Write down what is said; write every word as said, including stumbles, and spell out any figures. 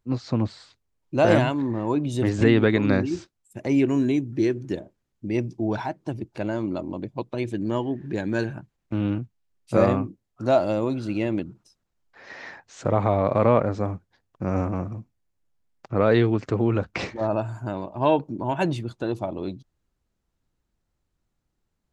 نص نص. لا يا فاهم. عم، ويجز مش في زي اي باقي لون ليه، الناس. في اي لون ليه بيبدع. بيبدع، وحتى في الكلام لما بيحط اي في دماغه بيعملها. امم. اه. فاهم. لا آه، ويجز جامد. الصراحة آراء يا صاحبي. آه. رأيي قلتهولك. لا لا، هو هو محدش بيختلف على ويجز.